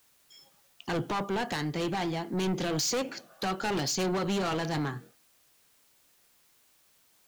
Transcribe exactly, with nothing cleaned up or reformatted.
El poble canta i balla mentre el cec toca la seua viola de mà.